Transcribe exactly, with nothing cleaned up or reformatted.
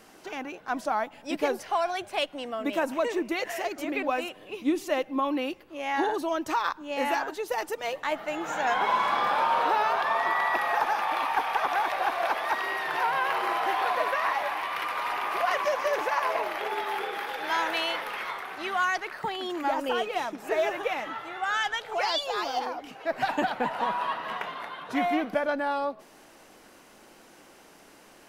Tandy, I'm sorry. You because, can totally take me, Monique. Because what you did say to me was, me. you said, Monique, yeah. who's on top? Yeah. Is that what you said to me? I think so. What did you say? Monique, you are the queen, Monique. Yes, I am. Say it again. You are the queen. Yes, I am. Do you feel better now?